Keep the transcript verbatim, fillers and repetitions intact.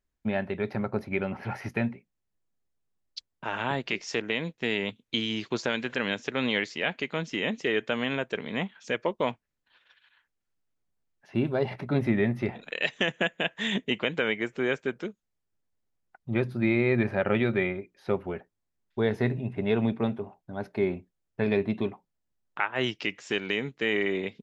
Mi anterior chamba consiguieron otro asistente. Ay, qué excelente. Y justamente terminaste la universidad. Qué coincidencia. Yo también la terminé hace poco. Sí, vaya, qué coincidencia. Y cuéntame, ¿qué estudiaste tú? Yo estudié desarrollo de software. Voy a ser ingeniero muy pronto, nada más que salga el título. Ay, qué excelente.